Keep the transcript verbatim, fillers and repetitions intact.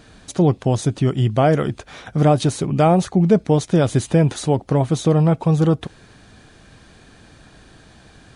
Stolog posjetio i Bayreuth, vraća se u Dansku gdje postaje asistent svog profesora na konzervatoriju.